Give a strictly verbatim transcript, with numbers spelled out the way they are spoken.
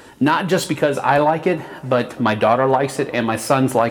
Not just because I like it, but my daughter likes it and my sons like